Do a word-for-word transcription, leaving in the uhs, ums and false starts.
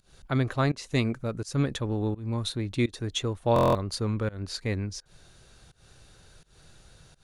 I'm inclined to think that the summit trouble will be mostly due to the chill falling on sunburned skins.